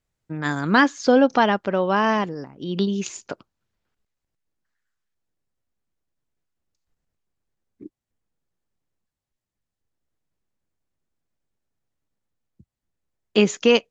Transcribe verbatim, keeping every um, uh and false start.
Nada más, solo para probarla y listo. Es que